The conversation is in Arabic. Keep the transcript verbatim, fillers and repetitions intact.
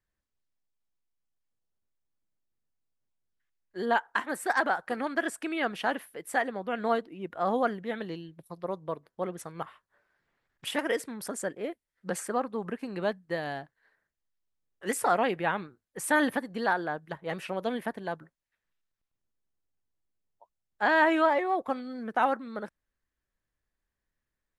لا، احمد السقا بقى كان هو مدرس كيمياء، مش عارف اتسأل موضوع ان هو يبقى هو اللي بيعمل المخدرات برضه، هو اللي بيصنعها. مش فاكر اسم المسلسل ايه، بس برضه بريكنج باد لسه قريب يا عم، السنه اللي فاتت دي اللي اللي قبلها، يعني مش رمضان اللي فات اللي قبله. ايوه ايوه، وكان متعور من مناخ.